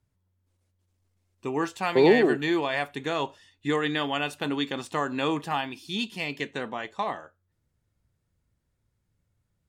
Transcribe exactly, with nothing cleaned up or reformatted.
The worst timing Ooh. I ever knew I have to go. You already know, why not spend a week on a star? No time. He can't get there by car.